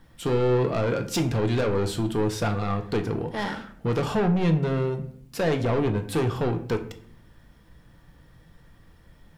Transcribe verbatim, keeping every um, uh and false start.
桌呃镜头就在我的书桌上啊，对着我。嗯。我的后面呢，在遥远的最后的